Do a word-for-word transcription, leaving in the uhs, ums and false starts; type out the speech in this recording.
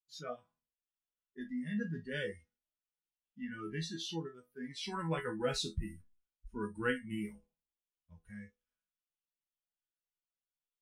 So at the end of the day, you know, this is sort of a thing, sort of like a recipe for a great meal. Okay.